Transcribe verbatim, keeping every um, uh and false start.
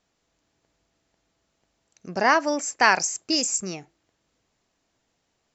бравл старс песни